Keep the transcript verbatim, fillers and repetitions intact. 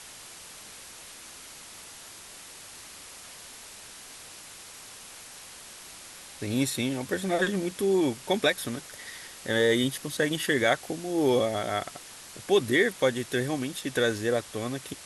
Sim, sim, é um personagem muito complexo, né? É, e a gente consegue enxergar como a- o poder pode ter- realmente trazer à tona